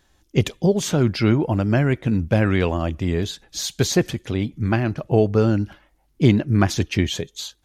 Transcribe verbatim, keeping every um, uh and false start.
It also drew on American burial ideas, specifically Mount Auburn in Massachusetts.